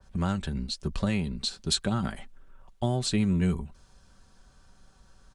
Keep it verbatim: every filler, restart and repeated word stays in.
The mountains, the plains, the sky, all seemed new.